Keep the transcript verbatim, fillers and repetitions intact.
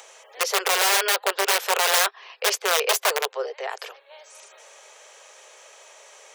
desenrolada en la cultura ferrolá este, este grupo de teatro.